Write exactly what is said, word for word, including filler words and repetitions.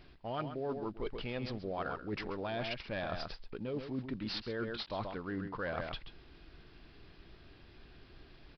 On board were put cans of water, which were lashed fast, but no food could be spared to stock the rude craft.